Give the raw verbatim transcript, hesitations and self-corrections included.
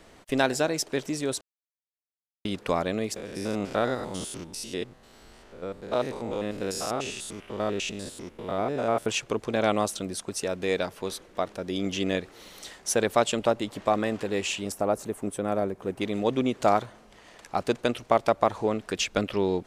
Finalizarea expertizei o viitoare, noi expertizăm întreaga construcție, toate componentele sale, și structurale și nestructurale. De altfel și propunerea noastră în discuția de ieri a fost partea de ingineri să refacem toate echipamentele și instalațiile funcționale ale clădirii în mod unitar, atât pentru partea Parhon, cât și pentru